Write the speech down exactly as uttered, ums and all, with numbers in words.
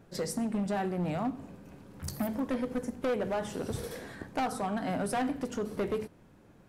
içerisinde güncelleniyor. Burada hepatit B ile başlıyoruz. Daha sonra özellikle çocuk bebek